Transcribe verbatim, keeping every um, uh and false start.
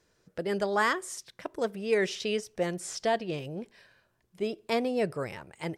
But in the last couple of years, she's been studying the Enneagram and